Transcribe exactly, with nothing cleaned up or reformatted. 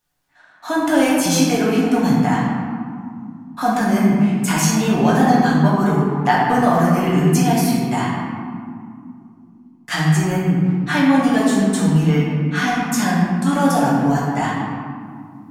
헌터의 지시대로 행동한다. 헌터는 자신이 원하는 방법으로 나쁜 어른을 응징할 수 있다. 강진은 할머니가 준 종이를 한참 뚫어져라 보았다.